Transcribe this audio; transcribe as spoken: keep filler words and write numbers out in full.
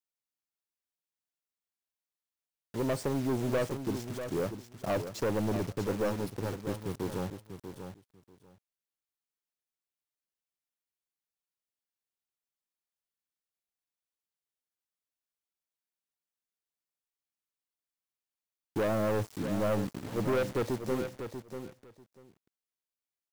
Bu masanın gözüyle artık gelişmişti ya. Artık çağlamada bu kadar daha hızlı hareket yapacağım. Yani evet, yani bu gerçekten